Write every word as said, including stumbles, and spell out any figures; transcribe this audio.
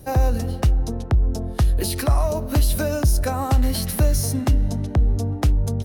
ehrlich, ich glaub, ich will's gar nicht wissen.